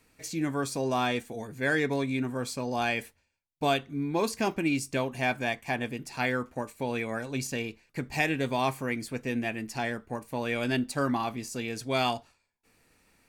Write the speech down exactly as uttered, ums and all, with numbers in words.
universal life or variable universal life, but most companies don't have that kind of entire portfolio, or at least a competitive offerings within that entire portfolio, and then term obviously as well.